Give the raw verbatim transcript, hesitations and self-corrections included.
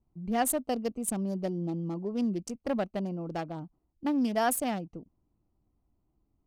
ಅಭ್ಯಾಸ ತರಗತಿ ಸಮಯದಲ್ ನನ್ ಮಗುವಿನ್ ವಿಚಿತ್ರ ವರ್ತನೆ ನೋಡ್ದಾಗ ನಂಗ್ ನಿರಾಸೆ ಆಯ್ತು.